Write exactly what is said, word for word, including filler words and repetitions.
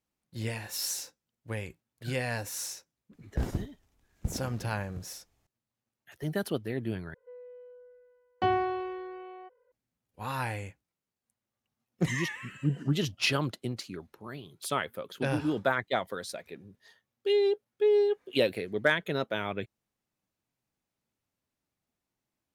Yes. Wait. Yes. Does it? Sometimes. I think that's what they're doing right. Why? We just, we, we just jumped into your brain. Sorry, folks. We, we will back out for a second. Beep, beep. Yeah, okay. We're backing up out of